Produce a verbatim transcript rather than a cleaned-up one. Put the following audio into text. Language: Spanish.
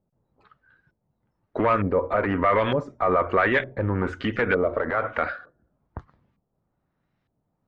Cuando arribábamos a la playa en un esquife de la fragata.